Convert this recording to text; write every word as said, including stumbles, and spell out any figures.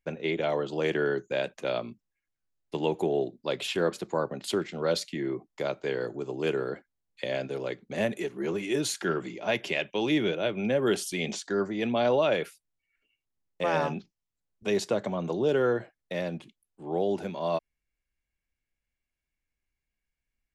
then eight hours later that um, the local like sheriff's department search and rescue got there with a litter, and they're like, man, it really is scurvy. I can't believe it. I've never seen scurvy in my life. Wow. And they stuck him on the litter and rolled him off